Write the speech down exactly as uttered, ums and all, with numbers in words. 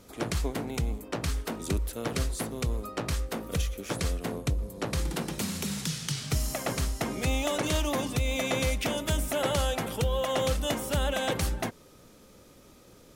که کنی زودتر از تو اشکش درآ. میاد یه روزی که به سنگ خورده سرت